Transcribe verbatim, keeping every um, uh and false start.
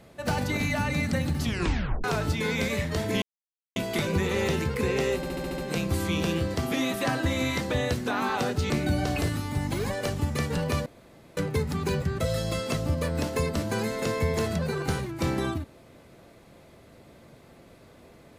Verdade a identidade e quem nele crê, enfim, vive a liberdade.